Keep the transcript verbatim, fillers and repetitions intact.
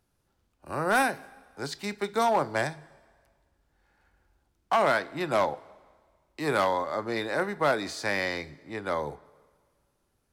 All right, let's keep it going, man. All right, you know, you know, I mean, everybody's saying, you know,